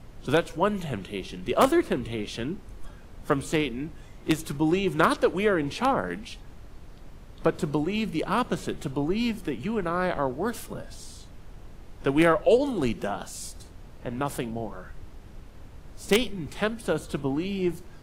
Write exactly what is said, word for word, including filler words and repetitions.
So that's one temptation. The other temptation from Satan is to believe not that we are in charge, but to believe the opposite, to believe that you and I are worthless, that we are only dust and nothing more. Satan tempts us to believe